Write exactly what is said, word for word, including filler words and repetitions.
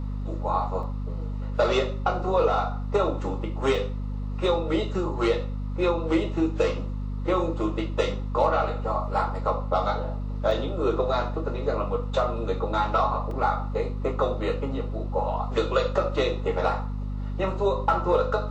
Cũng quá rồi. Ừ. Tại vì ăn thua là cái ông chủ tịch huyện, cái ông bí thư huyện, cái ông bí thư tỉnh, cái ông chủ tịch tỉnh có ra lệnh cho làm hay không, phải không ạ? À, những người công an, chúng ta nghĩ rằng là một trăm người công an đó họ cũng làm cái cái công việc, cái nhiệm vụ của họ, được lệnh cấp trên thì phải làm. Nhưng thua ăn thua là cấp